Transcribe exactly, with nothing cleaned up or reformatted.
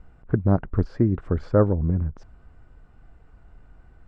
could not proceed for several minutes.